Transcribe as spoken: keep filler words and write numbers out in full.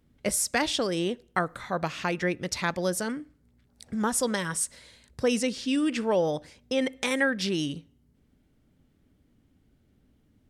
especially our carbohydrate metabolism. Muscle mass plays a huge role in energy.